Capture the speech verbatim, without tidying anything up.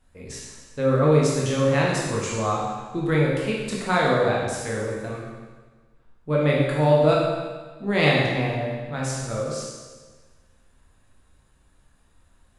There were always the Johannes bourgeois, who bring a Cape to Cairo atmosphere with them. What may be called the Rand manner, I suppose.